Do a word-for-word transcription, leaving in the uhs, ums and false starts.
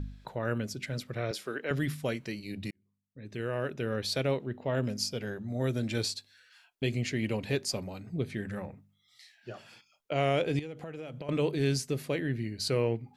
requirements that transport has for every flight that you do, right? There are there are set out requirements that are more than just making sure you don't hit someone with your drone. Yeah. Uh, the other part of that bundle is the flight review. So